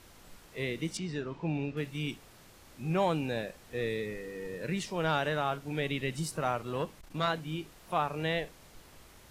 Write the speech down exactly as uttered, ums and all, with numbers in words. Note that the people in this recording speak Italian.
eh, decisero comunque di non eh, risuonare l'album e riregistrarlo, ma di farne